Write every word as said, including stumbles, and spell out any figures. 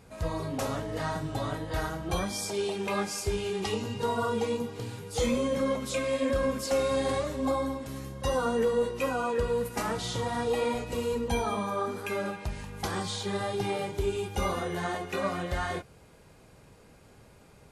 风摸啦摸啦摸西摸西里多云，巨鹿巨鹿结梦，多鹿多鹿发射耶的摩诃，发射耶的多啦多啦。